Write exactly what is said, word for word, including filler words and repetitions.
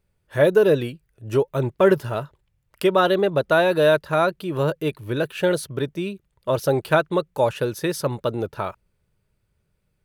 हैदर अली, जो अनपढ़ था, के बारे में बताया गया था कि वह एक विलक्षण स्मृति और संख्यात्मक कौशल से संपन्न था।